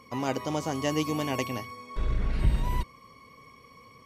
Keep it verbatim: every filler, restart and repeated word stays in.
അമ്മ അടുത്ത മാസം അഞ്ചാം തീയതിക്ക് മുന്നേ അടയ്ക്കണേ.